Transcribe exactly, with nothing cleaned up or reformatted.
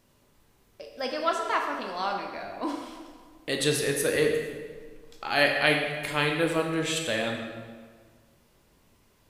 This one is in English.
Like, it wasn't that fucking long ago. It just, it's, it, I, I kind of understand